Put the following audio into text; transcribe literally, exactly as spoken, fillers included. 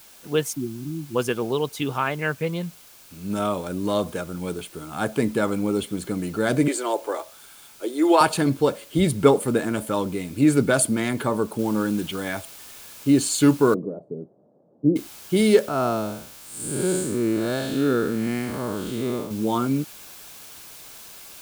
with Seattle? Was it a little too high in your opinion? No, I love Devin Witherspoon. I think Devin Witherspoon is going to be great. I think he's an all-pro. Uh, you watch him play. He's built for the N F L game. He's the best man cover corner in the draft. He is super aggressive. He he uh, won